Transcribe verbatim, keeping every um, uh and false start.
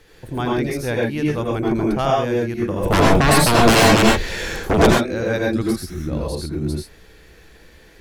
auf meinen Text reagiert oder auf meinen Kommentar reagiert oder auf meinen Post reagiert. Und dann äh, werden Glücksgefühle ausgelöst.